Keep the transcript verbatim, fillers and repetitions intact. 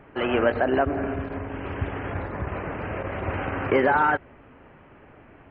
अलैहि वसल्लम इज़ा